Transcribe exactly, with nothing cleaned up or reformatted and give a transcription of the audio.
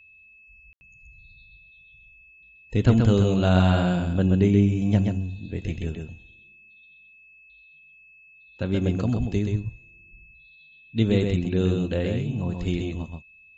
Thì thông thường là mình đi nhanh nhanh về thiền đường. Tại vì mình có mục tiêu đi về thiền đường để ngồi thiền hoặc